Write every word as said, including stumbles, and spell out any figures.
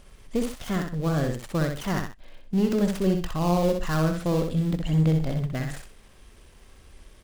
This cat was, for a cat, needlessly tall, powerful, independent, and massive.